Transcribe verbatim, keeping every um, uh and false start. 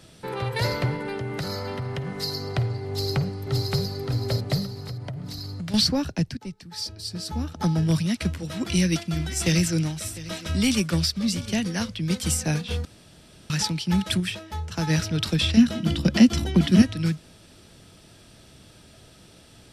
Bonsoir à toutes et tous. Ce soir, un moment rien que pour vous et avec nous, c'est Résonance. L'élégance musicale, l'art du métissage. Une vibration qui nous touche, traverse notre chair, notre être, au-delà de nos